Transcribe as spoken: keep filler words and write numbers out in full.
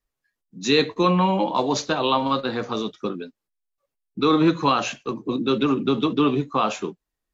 যে কোনো অবস্থায় আল্লাহ আমাদের হেফাজত করবেন। দুর্ভিক্ষ আসুক দুর্ভিক্ষ আসুক